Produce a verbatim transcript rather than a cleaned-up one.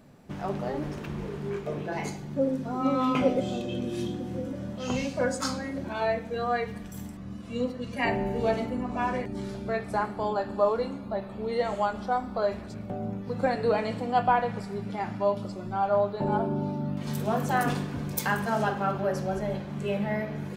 Oakland? Go ahead. Um, for me personally, I feel like youth, we can't do anything about it. For example, like voting, like we didn't want Trump, but like we couldn't do anything about it because we can't vote because we're not old enough. One time, I felt like my voice wasn't being heard.